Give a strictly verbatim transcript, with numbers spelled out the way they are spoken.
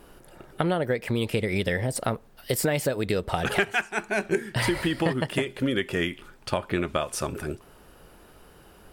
I'm not a great communicator either. It's, um, it's nice that we do a podcast. Two people who can't communicate talking about something.